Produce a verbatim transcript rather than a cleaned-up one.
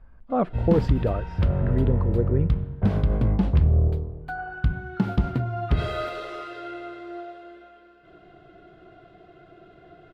Oh, of course he does. Agreed, Uncle Wiggily.